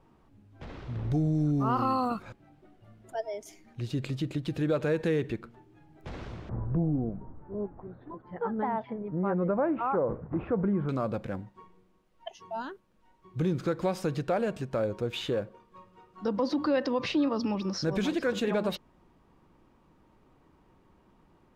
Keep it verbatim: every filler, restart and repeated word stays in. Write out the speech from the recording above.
Бу. Падает. Летит, летит, летит, ребята, это эпик. Бум. О, господи, она еще не падает. Не, ну давай еще. Еще ближе надо прям. Хорошо. Блин, как классно детали отлетают вообще. Да базукой это вообще невозможно сломать. Напишите, короче, ребята...